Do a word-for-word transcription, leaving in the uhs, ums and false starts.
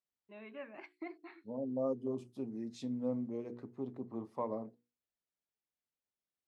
Öyle mi? Vallahi coşturdu. İçimden böyle kıpır kıpır falan.